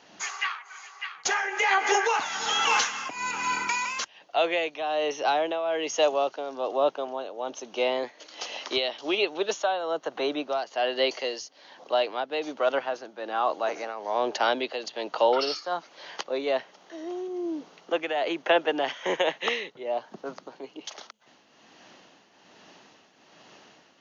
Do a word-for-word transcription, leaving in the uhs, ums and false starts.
Turn down for what? Okay, guys, I know I already said welcome, but welcome once again. Yeah, we we decided to let the baby go outside today because, like, my baby brother hasn't been out, like, in a long time because it's been cold and stuff. But, yeah, look at that. He pimping that. Yeah, that's funny.